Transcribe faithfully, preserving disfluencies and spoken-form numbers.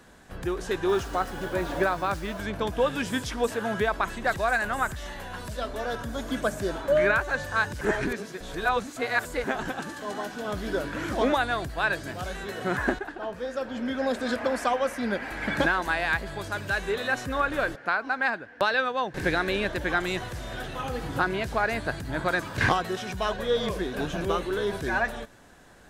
Você deu o espaço aqui pra gente gravar vídeos, então todos os vídeos que vocês vão ver a partir de agora, né não, Max? A partir de agora é tudo aqui, parceiro. Graças a... Salvar uma vida. Uma não, várias, né? Várias vidas. Talvez a dos Migos não esteja tão salva assim, né? Não, mas a responsabilidade dele, ele assinou ali, ó. Ele tá na merda. Valeu, meu bom. Tem que pegar a minha, tem que pegar a minha. A minha é quarenta, minha é quarenta. Ah, deixa os bagulho aí, filho. Deixa os bagulho aí, filho.